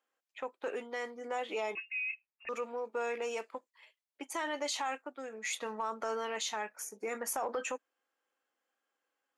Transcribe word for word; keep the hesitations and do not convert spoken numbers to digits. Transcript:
Çok da ünlendiler. Yani durumu böyle yapıp bir tane de şarkı duymuştum. Vandanara şarkısı diye. Mesela o da çok